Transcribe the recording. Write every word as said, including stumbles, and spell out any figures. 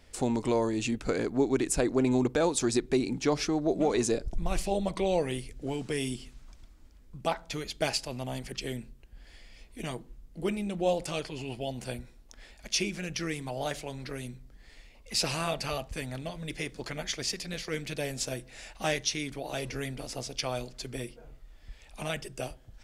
Form of glory, as you put it, what would it take? Winning all the belts, or is it beating Joshua? What What is it? My form of glory will be back to its best on the ninth of June. You know, winning the world titles was one thing. Achieving a dream, a lifelong dream, it's a hard, hard thing, and not many people can actually sit in this room today and say, I achieved what I dreamed as, as a child to be. And I did that.